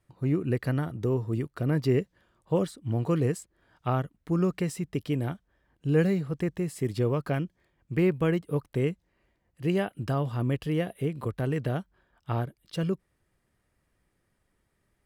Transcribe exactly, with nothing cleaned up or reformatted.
ᱦᱩᱭᱩᱜ ᱞᱮᱠᱟᱱᱟᱜ ᱫᱚ ᱦᱩᱭᱩᱜ ᱠᱟᱱᱟ ᱡᱮ ᱦᱚᱨᱥ ᱢᱚᱝᱜᱚᱞᱥ ᱟᱨ ᱯᱩᱞᱚᱠᱮᱥᱤ ᱛᱟᱹᱠᱤᱱᱟᱜ ᱞᱟᱹᱲᱦᱟᱹᱭ ᱦᱚᱛᱮᱛᱮ ᱥᱤᱨᱡᱟᱹᱣ ᱟᱠᱟᱱ ᱵᱮᱼᱵᱟᱹᱲᱤᱡ ᱚᱠᱛᱮ ᱨᱮᱭᱟᱜ ᱫᱟᱣ ᱦᱟᱢᱮᱴ ᱨᱮᱭᱟᱜ ᱮ ᱜᱚᱴᱟ ᱞᱮᱫᱟ ᱟᱨ ᱪᱟᱞᱩᱠᱚ